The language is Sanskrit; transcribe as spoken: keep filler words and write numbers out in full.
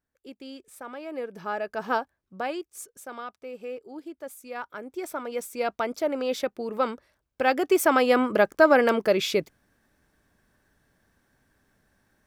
इति समयनिर्धारकः बैच्स् समाप्तेः ऊहितस्य अन्त्यसमयस्य पञ्चनिमेषपूर्वं प्रगतिसमयं रक्तवर्णं करिष्यति।